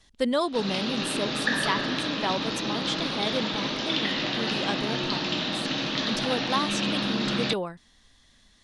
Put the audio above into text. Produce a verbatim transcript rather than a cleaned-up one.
The noblemen in silks and satins and velvets marched ahead and back they went through the other apartments, until at last they came to the door.